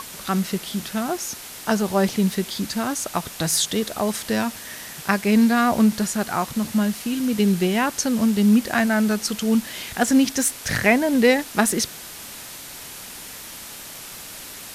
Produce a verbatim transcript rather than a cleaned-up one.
Programm für Kitas, also Reuchlin für Kitas. Auch das steht auf der Agenda und das hat auch nochmal viel mit den Werten und dem Miteinander zu tun. Also nicht das Trennende, was ist